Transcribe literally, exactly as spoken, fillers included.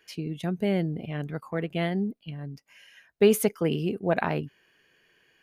to jump in and record again. And basically, what I